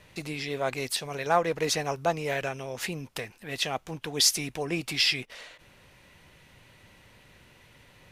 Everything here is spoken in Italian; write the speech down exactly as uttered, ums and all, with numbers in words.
si diceva che insomma, le lauree prese in Albania erano finte, invece appunto questi politici